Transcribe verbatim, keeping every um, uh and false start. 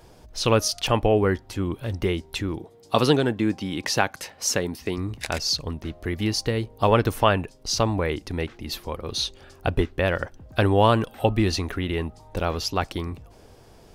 So let's jump over to day two. I wasn't gonna do the exact same thing as on the previous day. I wanted to find some way to make these photos a bit better. And one obvious ingredient that I was lacking